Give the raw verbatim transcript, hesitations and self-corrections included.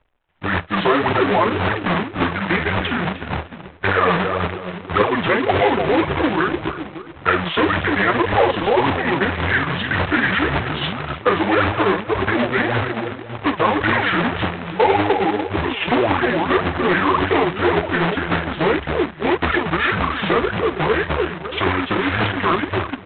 There's always a lot of people that you can answer. And uh, that would take a lot of work to work. And so they began the process of using patients as a way for building the foundations of the story that they are telling into things like what the commissioner said, right? So it's a easy journey.